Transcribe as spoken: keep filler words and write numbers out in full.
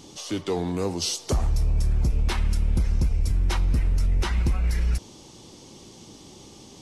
Shit don't never stop.